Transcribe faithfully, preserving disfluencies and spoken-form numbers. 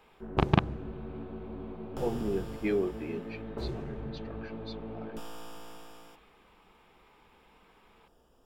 Only a few of the engines under construction survived.